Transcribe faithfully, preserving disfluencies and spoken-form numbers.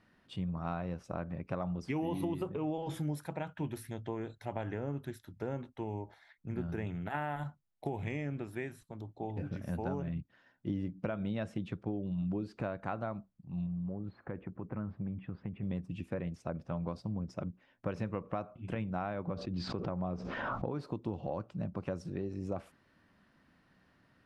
Tim Maia, sabe? Aquela música Eu ouço, uso- de. eu ouço música pra tudo, assim, eu tô trabalhando, tô estudando, tô indo Ah, treinar, correndo, às vezes, quando eu corro de eu, eu fone. também. E pra mim, assim, tipo, música, cada música, tipo, transmite um sentimento diferente, sabe? Então eu gosto muito, sabe? Por exemplo, pra treinar, eu gosto de escutar umas. Ou eu escuto rock, né? Porque às vezes a